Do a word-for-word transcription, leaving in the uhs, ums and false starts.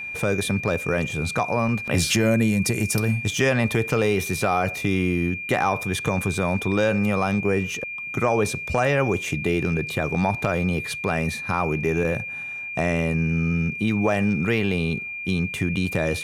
Ferguson played for Rangers in Scotland. His journey into Italy. His journey into Italy, his desire to get out of his comfort zone, to learn a new language, grow as a player, which he did under Thiago Motta, and he explains how he did it. And he went really into details